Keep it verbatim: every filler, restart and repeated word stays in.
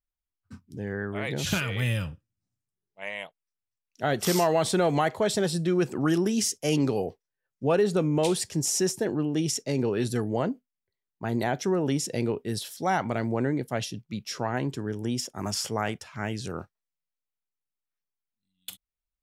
There we right, go. Wow. Wow. All right, Tim R wants to know, my question has to do with release angle. What is the most consistent release angle? Is there one? My natural release angle is flat, but I'm wondering if I should be trying to release on a slide tizer.